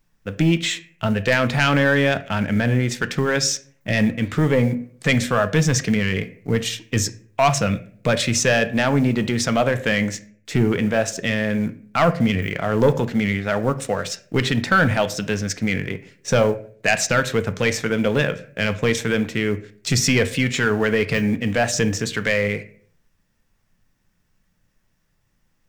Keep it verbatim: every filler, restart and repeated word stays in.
the beach, on the downtown area, on amenities for tourists, and improving things for our business community, which is awesome. But she said, now we need to do some other things to invest in our community, our local communities, our workforce, which in turn helps the business community. So that starts with a place for them to live and a place for them to, to see a future where they can invest in Sister Bay